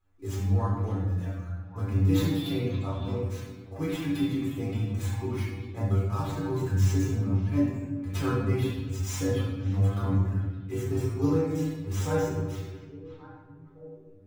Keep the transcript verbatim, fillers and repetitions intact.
is more important than ever. When conditions change abruptly, quick strategic thinking is crucial, and with obstacles consistently impending, determination is essential in overcoming them. It's this willingness, decisiveness,